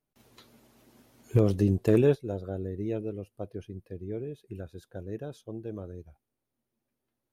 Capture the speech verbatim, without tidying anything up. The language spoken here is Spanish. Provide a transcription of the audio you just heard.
Los dinteles, las galerías de los patios interiores y las escaleras son de madera.